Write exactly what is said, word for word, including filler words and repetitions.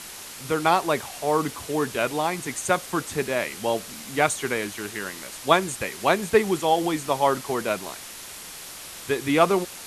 they're not like hardcore deadlines, except for today. Well, yesterday as you're hearing this. Wednesday. Wednesday was always the hardcore deadline. The, the other